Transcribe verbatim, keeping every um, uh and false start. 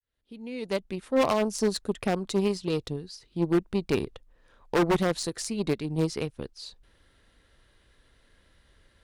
He knew that before answers could come to his letters, he would be dead, or would have succeeded in his efforts.